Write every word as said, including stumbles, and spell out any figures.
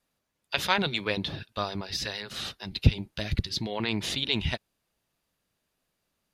I finally went by myself and came back this morning feeling happy.